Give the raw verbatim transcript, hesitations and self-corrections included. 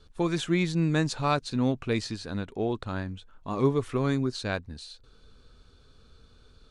For this reason, men's hearts in all places and at all times are overflowing with sadness.